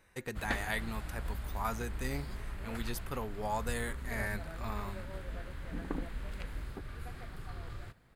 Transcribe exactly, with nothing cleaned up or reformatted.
like a diagonal type of closet thing, and we just put a wall there, and um